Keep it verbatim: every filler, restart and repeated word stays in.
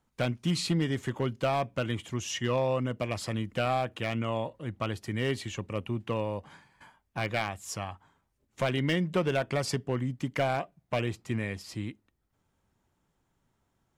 tantissime difficoltà per l'istruzione, per la sanità che hanno i palestinesi, soprattutto a Gaza. Fallimento della classe politica palestinese.